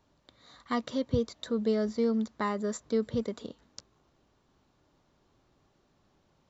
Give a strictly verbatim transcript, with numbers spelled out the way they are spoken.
I keep it to be assumed by the stupidity.